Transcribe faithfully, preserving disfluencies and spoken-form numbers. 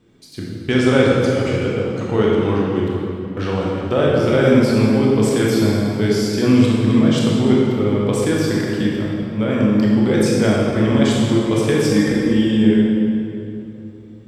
Без разницы вообще, какое это может быть желание. Да, без разницы, но будут последствия. То есть тебе нужно понимать, что будут последствия какие-то. Да, не пугать себя, а понимать, что будут последствия и